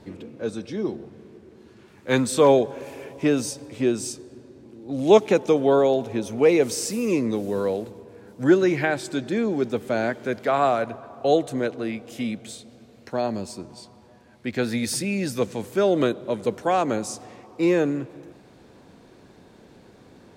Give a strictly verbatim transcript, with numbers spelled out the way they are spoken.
as a Jew. And so his, his look at the world, his way of seeing the world, really has to do with the fact that God ultimately keeps promises, because he sees the fulfillment of the promise in